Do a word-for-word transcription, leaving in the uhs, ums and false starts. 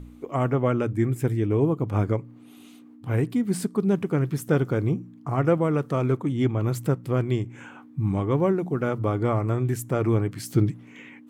ఆడవాళ్ల దినచర్యలో ఒక భాగం. పైకి విసుక్కున్నట్టు కనిపిస్తారు, కానీ ఆడవాళ్ల తాలూకు ఈ మనస్తత్వాన్ని మగవాళ్ళు కూడా బాగా ఆనందిస్తారు అనిపిస్తుంది.